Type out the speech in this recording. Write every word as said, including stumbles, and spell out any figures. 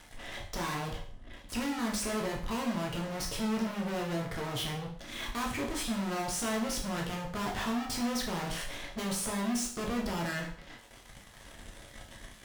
died. Three months later, Paul Morgan was killed in a railroad collision. After the funeral, Cyrus Morgan brought home to his wife their sons, little daughter,